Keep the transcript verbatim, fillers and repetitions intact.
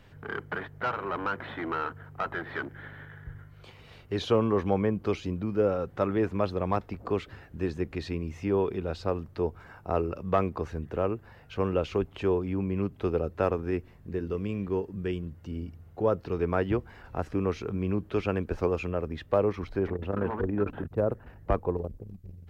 eh, prestar la máxima atención. Son los momentos, sin duda, tal vez más dramáticos desde que se inició el asalto al Banco Central. Son las ocho y un minuto de la tarde del domingo veinticuatro de mayo. Hace unos minutos han empezado a sonar disparos. Ustedes los han podido escuchar. Paco lo va a